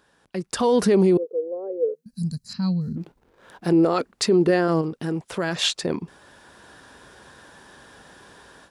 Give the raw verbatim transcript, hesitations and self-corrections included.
I told him he was a liar and a coward, and knocked him down and thrashed him.